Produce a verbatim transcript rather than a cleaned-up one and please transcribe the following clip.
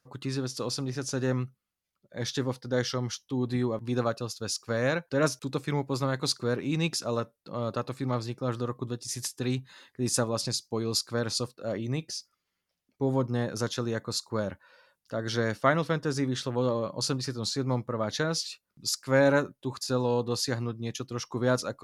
roku devätnásťstoosemdesiatsedem ešte vo vtedajšom štúdiu a vydavateľstve Square. Teraz túto firmu poznáme ako Square Enix, ale táto firma vznikla až do roku dvetisíctri, kedy sa vlastne spojil Squaresoft a Enix. Pôvodne začali ako Square. Takže Final Fantasy vyšlo v osemdesiatom siedmom prvá časť. Square tu chcelo dosiahnuť niečo trošku viac ako